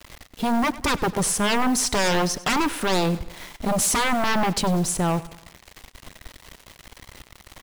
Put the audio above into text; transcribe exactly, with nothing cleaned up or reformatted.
He looked up at the solemn stars, unafraid, and so murmured to himself,